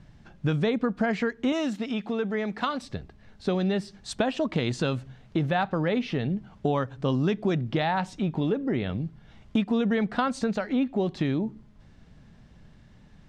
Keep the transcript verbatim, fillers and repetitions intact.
The vapor pressure is the equilibrium constant. So in this special case of evaporation, or the liquid-gas equilibrium, equilibrium constants are equal to